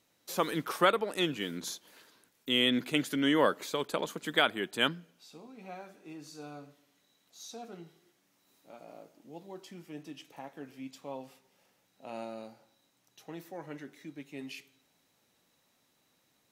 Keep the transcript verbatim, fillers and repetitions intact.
Some incredible engines in Kingston, New York. So tell us what you got here, Tim. So what we have is uh, seven uh, World War Two vintage Packard V twelve uh, twenty-four hundred cubic inch